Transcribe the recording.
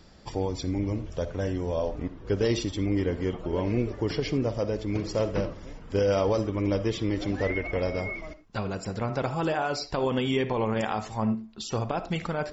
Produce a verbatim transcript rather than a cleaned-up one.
خو چې موږ هم تکړه یو او کدای شي چې موږ یې راګیر کوو او موږ کوشش هم دغه ده چې موږ سال د اول د بنگلادش میچ هم تارگت کړی ده. دولت صدران در حال از توانایی بالانهای افغان صحبت می کند